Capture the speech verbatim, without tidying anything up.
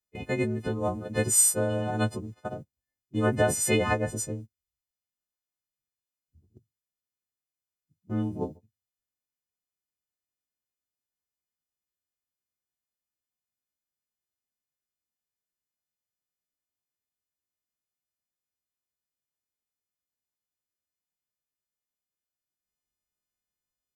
يحتاج المثال مدرس اناتومي، دي مادة اساسية، حاجة اساسية.